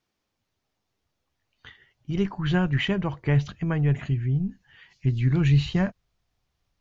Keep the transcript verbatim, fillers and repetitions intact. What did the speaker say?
Il est cousin du chef d'orchestre Emmanuel Krivine et du logicien